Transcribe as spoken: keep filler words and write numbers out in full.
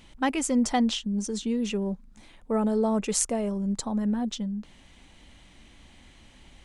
Maggie's intentions, as usual, were on a larger scale than Tom imagined.